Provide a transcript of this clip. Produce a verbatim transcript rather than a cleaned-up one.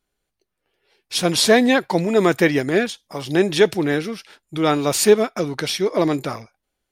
S'ensenya com una matèria més als nens japonesos durant la seva educació elemental.